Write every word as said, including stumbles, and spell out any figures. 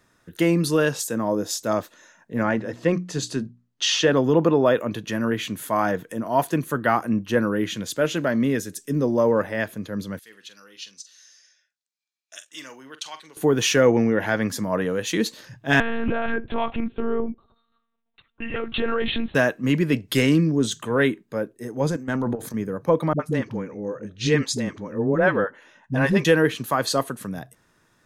games list and all this stuff. You know, I, I think just to shed a little bit of light onto Generation five, an often forgotten generation, especially by me, as it's in the lower half in terms of my favorite generations. You know, we were talking before the show when we were having some audio issues and uh, talking through, you know, generations that maybe the game was great, but it wasn't memorable from either a Pokemon standpoint or a gym standpoint or whatever. And I think Generation five suffered from that.